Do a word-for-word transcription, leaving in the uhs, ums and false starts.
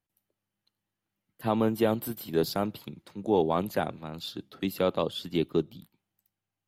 他们将自己的商品通过网展方式推销到世界各地。